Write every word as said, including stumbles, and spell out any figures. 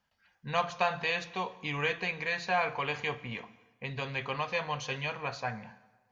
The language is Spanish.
No obstante esto, Irureta ingresa al Colegio Pío, en donde conoce a Monseñor Lasagna.